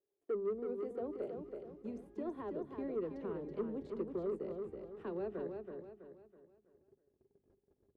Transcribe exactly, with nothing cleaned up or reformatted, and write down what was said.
The moonroof is open. You still have a period of time in which to close it. However,